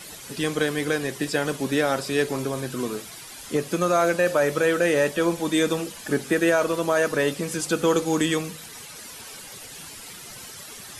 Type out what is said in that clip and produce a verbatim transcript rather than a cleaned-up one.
A T M പ്രേമികളെ ഞെട്ടിച്ചാണ് പുതിയ R C I കൊണ്ടുവന്നിട്ടുള്ളത്. എത്തുന്നതാകട്ടെ വൈബ്രയുടെ ഏറ്റവും പുതിയതും കൃത്യതയാർന്നതുമായ ബ്രേക്കിംഗ് സിസ്റ്റത്തോടു കൂടിയും